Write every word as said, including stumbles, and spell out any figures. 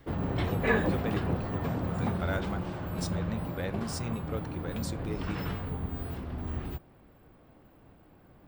πιο περίπλοκη. Για παράδειγμα, η σημερινή κυβέρνηση είναι η πρώτη κυβέρνηση η οποία έχει